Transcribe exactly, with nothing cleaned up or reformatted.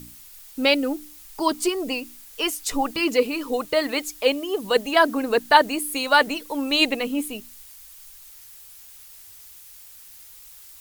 ਮੈਨੂੰ ਕੋਚੀਨ ਦੇ ਇਸ ਛੋਟੇ ਜਿਹੇ ਹੋਟਲ ਵਿੱਚ ਇੰਨੀ ਵਧੀਆ ਗੁਣਵੱਤਾ ਦੀ ਸੇਵਾ ਦੀ ਉਮੀਦ ਨਹੀਂ ਸੀ!